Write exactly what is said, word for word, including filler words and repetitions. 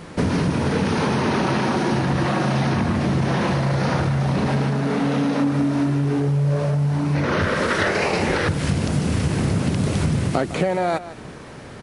I cannot